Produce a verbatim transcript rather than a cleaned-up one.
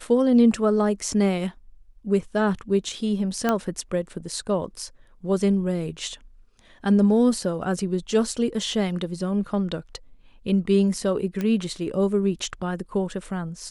fallen into a like snare with that which he himself had spread for the Scots, was enraged, and the more so as he was justly ashamed of his own conduct in being so egregiously overreached by the court of France.